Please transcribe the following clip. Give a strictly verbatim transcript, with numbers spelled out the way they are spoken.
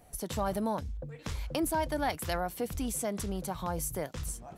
to try them on. Inside the legs, there are fifty centimeter high stilts.